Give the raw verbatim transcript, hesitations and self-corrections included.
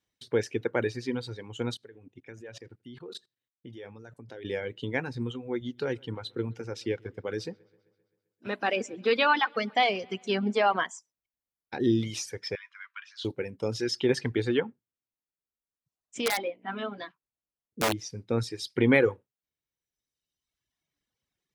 Pues, ¿qué te parece si nos hacemos unas preguntitas de acertijos y llevamos la contabilidad a ver quién gana? Hacemos un jueguito al que más preguntas acierte, ¿te parece? Me parece. Yo llevo la cuenta de, de quién lleva más. Ah, listo, excelente, me parece súper. Entonces, ¿quieres que empiece yo? Sí, dale, dame una. Listo, entonces, primero,